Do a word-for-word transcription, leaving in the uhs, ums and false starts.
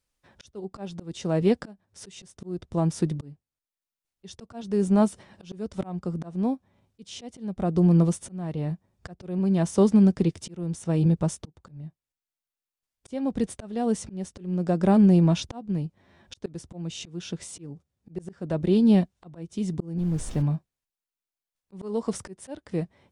что у каждого человека существует план судьбы, и что каждый из нас живет в рамках давно и тщательно продуманного сценария, который мы неосознанно корректируем своими поступками. Тема представлялась мне столь многогранной и масштабной, что без помощи высших сил, без их одобрения обойтись было немыслимо. В Илоховской церкви